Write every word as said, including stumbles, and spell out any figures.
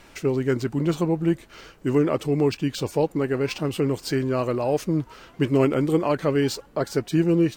für die ganze Bundesrepublik. Wir wollen Atomausstieg sofort. Neckarwestheim soll noch zehn Jahre laufen. Mit neun anderen A K Ws akzeptieren wir nicht.